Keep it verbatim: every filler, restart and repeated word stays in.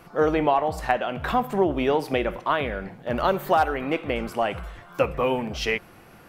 Early models had uncomfortable wheels made of iron and unflattering nicknames like the Bone Shaker.